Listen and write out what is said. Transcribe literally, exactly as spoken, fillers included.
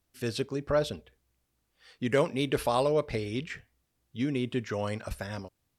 physically present. You don't need to follow a page. You need to join a family.